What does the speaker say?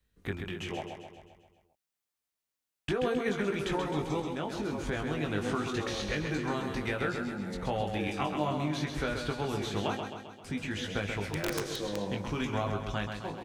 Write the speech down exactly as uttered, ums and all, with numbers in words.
Digital. Dylan is going to be touring with Willie Nelson and family in their first extended run together. It's called the Outlaw Music Festival in Select. Features special guests, including Robert Plant.